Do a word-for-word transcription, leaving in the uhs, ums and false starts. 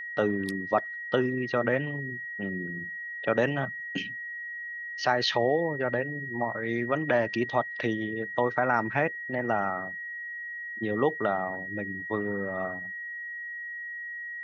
từ vật tư cho đến ừ, cho đến ờ, sai số, cho đến mọi vấn đề kỹ thuật thì tôi phải làm hết, nên là nhiều lúc là mình vừa